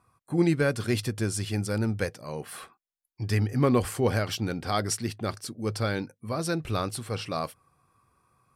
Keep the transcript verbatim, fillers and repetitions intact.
Kunibert richtete sich in seinem Bett auf. Dem immer noch vorherrschenden Tageslicht nach zu urteilen, war sein Plan zu verschlafen.